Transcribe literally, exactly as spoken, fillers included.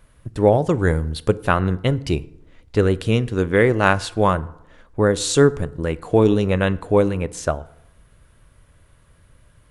through all the rooms, but found them empty, till he came to the very last one, where a serpent lay coiling and uncoiling itself.